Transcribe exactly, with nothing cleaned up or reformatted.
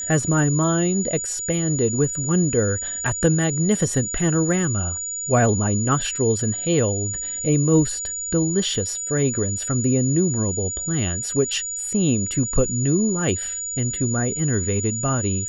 as my mind expanded with wonder at the magnificent panorama, while my nostrils inhaled a most delicious fragrance from the innumerable plants which seemed to put new life into my enervated body.